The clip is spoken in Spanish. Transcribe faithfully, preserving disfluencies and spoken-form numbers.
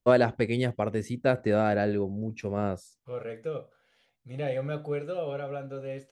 todas las pequeñas partecitas te va a dar algo mucho más. Correcto. Mira, yo me acuerdo ahora hablando de esto.